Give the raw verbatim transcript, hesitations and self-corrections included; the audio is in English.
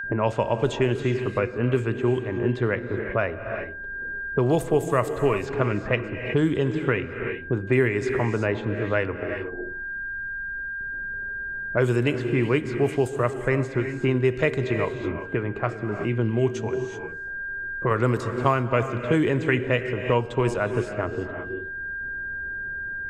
and offer opportunities for both individual and interactive play. The Woof Woof Ruff toys come in packs of two and three, with various combinations available. Over the next few weeks, Woof Woof Ruff plans to extend their packaging options, giving customers even more choice. For a limited time, both the two and three packs of dog toys are discounted.